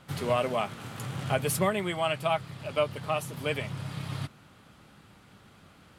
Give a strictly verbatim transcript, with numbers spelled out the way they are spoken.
to Ottawa. Uh, this morning we want to talk about the cost of living.